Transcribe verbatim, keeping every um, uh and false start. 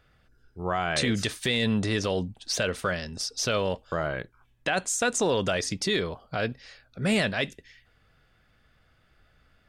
right, to defend his old set of friends. So right, that's that's a little dicey too. I, man, I